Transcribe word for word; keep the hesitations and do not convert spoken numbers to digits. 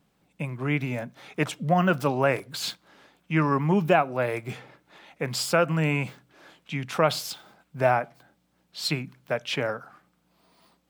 ingredient. It's one of the legs. You remove that leg, and suddenly do you trust that seat, that chair?